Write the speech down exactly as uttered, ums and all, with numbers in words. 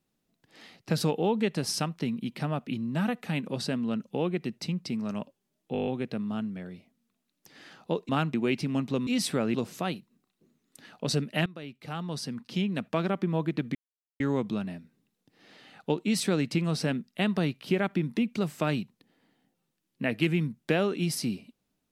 Ta så ågete something I come up I nara kain osemlon ågete tingtinglan ågete man Mary. O man be waiting one plum Israel lo fight. Osem amba I kamosem king na pagrapim ågete biro blanem. O Israel tingosem amba I kirapim big pla fight. Na give him bel isi